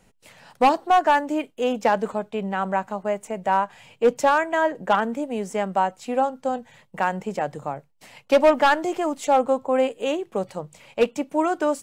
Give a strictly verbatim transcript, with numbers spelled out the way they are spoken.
মহাত্মা গান্ধীর এই জাদুঘরটির নাম রাখা হয়েছে দ্য এটার্নাল গান্ধী মিউজিয়াম বা চিরন্তন গান্ধী জাদুঘর। কেবল গান্ধীকে উৎসর্গ করে এই প্রথম একটি পুরো